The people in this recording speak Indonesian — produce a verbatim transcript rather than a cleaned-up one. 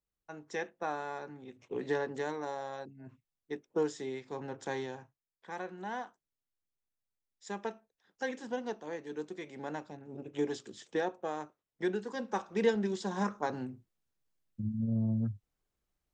chatan gitu, jalan-jalan. Itu sih kalau menurut saya. Karena siapa kan kita sebenarnya nggak tahu ya jodoh tuh kayak gimana kan, bentuk jodoh seperti apa. Jodoh tuh kan takdir yang diusahakan. Hmm.